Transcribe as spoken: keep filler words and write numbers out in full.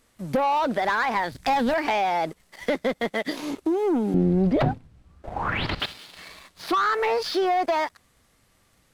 dog that I have ever had. mm. Farmers hear that